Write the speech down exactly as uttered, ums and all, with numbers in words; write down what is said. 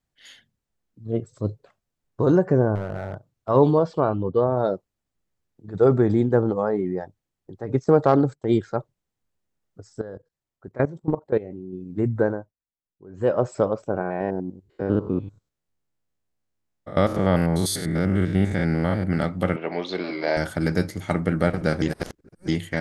زي الفل. بقول لك انا اول ما اسمع عن موضوع جدار برلين ده من قريب يعني. انت اكيد سمعت عنه في التاريخ صح؟ بس كنت عايز افهم اكتر يعني ليه اتبنى وازاي اثر اصلا على العالم. اه طبعا بص جدار برلين كان واحد من أكبر الرموز اللي خلدت الحرب الباردة في التاريخ